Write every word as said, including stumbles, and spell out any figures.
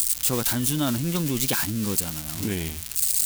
저가 단순한 행정조직이 아닌 거잖아요. 네.